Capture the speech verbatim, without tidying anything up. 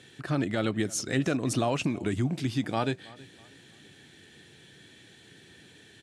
kann, egal ob jetzt Eltern uns lauschen oder Jugendliche gerade.